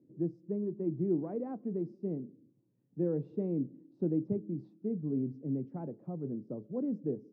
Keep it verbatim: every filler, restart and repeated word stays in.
this thing that they do right after they sin. They're ashamed, so they take these fig leaves and they try to cover themselves. What is this?